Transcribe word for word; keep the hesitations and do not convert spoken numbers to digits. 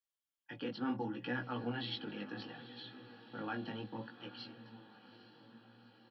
Aquests van publicar algunes historietes llargues, però van tenir poc èxit.